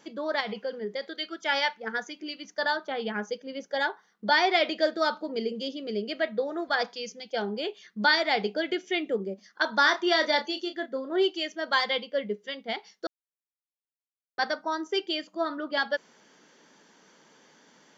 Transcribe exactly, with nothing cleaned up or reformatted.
दो रेडिकल मिलते हैं। तो देखो चाहे आप यहाँ से क्लीवेज कराओ चाहे यहाँ से क्लीवेज कराओ, बाय रेडिकल तो आपको मिलेंगे ही मिलेंगे, बट दोनों केस में क्या होंगे, बाय रेडिकल डिफरेंट होंगे। अब बात ये आ जाती है कि अगर दोनों ही केस में बाय रेडिकल डिफरेंट है तो मतलब कौन से केस को हम लोग यहाँ पे